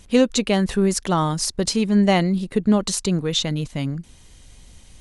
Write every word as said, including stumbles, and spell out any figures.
He looked again through his glass, but even then he could not distinguish anything.